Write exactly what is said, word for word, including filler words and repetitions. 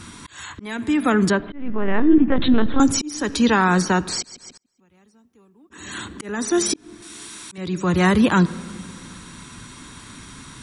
Ny ampy valonjato sy arivo ariary ny litatry ny lasantsy satria raha zato sy arivo ariary zany teo aloha dia lasa sy arivo ariary